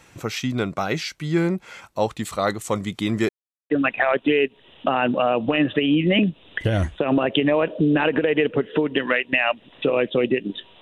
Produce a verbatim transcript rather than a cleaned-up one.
verschiedenen Beispielen. Auch die Frage von, wie gehen wir like how I did on uh, Wednesday evening. Yeah. So I'm like, you know what, not a good idea to put food in it right now. So I, so I didn't.